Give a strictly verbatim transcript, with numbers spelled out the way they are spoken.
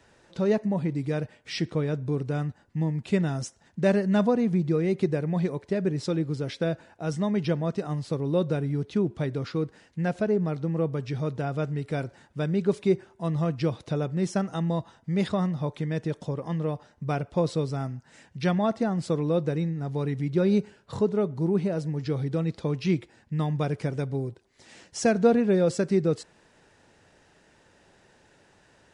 تا یک ماه دیگر شکایت بردن ممکن است. در نوار ویدیویی که در ماه اکتبر سال گذشته از نام جماعت انصارالله در یوتیوب پیدا شد، نفر مردم را به جهاد دعوت میکرد و میگفت که آنها جاه طلب نیستند، اما میخواهند حاکمیت قرآن را برپا سازند. جماعت انصارالله در این نوار ویدیویی خود را گروهی از مجاهدان تاجیک نامبر کرده بود. سردار ریاست دادسرای